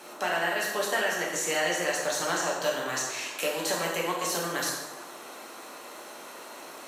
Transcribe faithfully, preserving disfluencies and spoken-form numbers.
para dar respuesta a las necesidades de las personas autónomas, que mucho me temo que son unas